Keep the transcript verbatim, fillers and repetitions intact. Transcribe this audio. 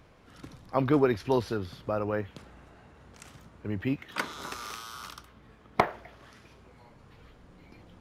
I'm good with explosives, by the way. Let me peek.